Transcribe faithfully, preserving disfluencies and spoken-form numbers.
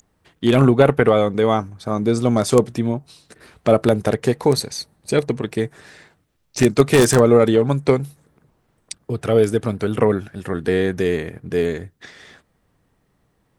Ir a un lugar, pero ¿a dónde vamos? ¿A dónde es lo más óptimo para plantar qué cosas? ¿Cierto? Porque siento que se valoraría un montón otra vez de pronto el rol, el rol de, de, de,